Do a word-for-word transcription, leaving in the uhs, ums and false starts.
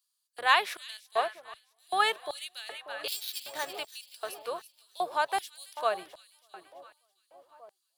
রায় শোনার পর ওয়ের পরিবার এই সিদ্ধান্তে বিধ্বস্ত ও হতাশ বোধ করে।